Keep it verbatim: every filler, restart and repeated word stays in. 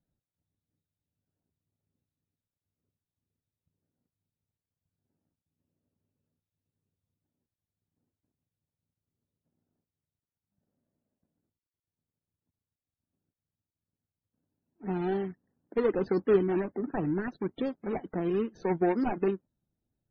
À, bây giờ cái số tiền này nó cũng phải match một chút với lại cái số vốn mà bên